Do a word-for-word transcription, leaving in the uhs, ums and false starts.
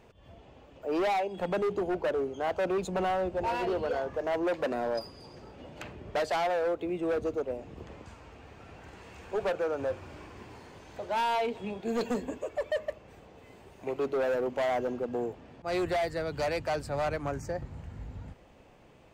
ये आइन खबर नहीं तू करे ना तो रील्स बनावे के ना वीडियो बनावे के ना व्लॉग बनावे बस आवे वो टीवी જોવા જતો રહે હું કરતો તો અંદર તો ગાઈસ મોટું મોટું તો યાર રૂપાળા જેમ કે બહુ મયુર જાય છે હવે ઘરે કાલ સવારે મળશે